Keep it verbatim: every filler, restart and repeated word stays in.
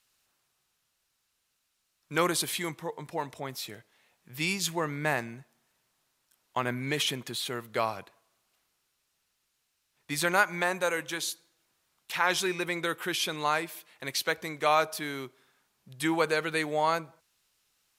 Notice a few important points here. These were men on a mission to serve God. These are not men that are just casually living their Christian life and expecting God to do whatever they want.